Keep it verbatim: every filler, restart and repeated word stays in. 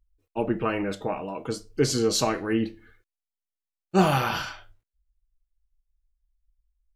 I'll be playing this quite a lot because this is a sight read. Ah.